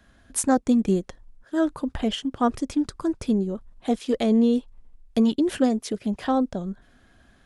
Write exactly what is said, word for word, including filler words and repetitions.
It's not indeed. Real compassion prompted him to continue. Have you any, any influence you can count on?